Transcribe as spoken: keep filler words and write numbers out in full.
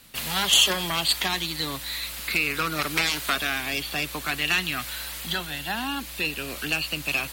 Vaso más cálido que lo normal para esta época del año. Lloverá, pero las temperaturas